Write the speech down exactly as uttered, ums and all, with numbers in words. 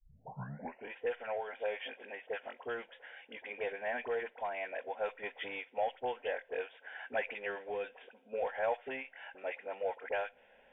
with these different organizations and these different groups, you can get an integrated plan that will help you achieve multiple objectives, making your woods more healthy, making them more productive,